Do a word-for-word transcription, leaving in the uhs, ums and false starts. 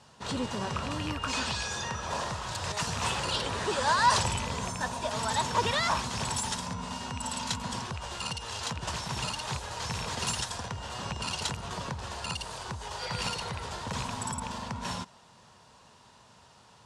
切るとはこういうことです。いくよ、一発で終わらせてあげる。